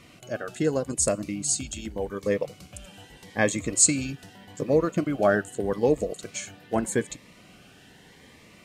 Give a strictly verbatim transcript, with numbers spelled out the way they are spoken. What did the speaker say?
at our P eleven seventy C G motor label. As you can see, the motor can be wired for low voltage, one fifty